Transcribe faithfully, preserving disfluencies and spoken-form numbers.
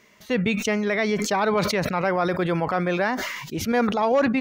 से big change लगा, ये चार वर्षीय स्नातक वाले को जो मौका मिल रहा है इसमें मतलब और भी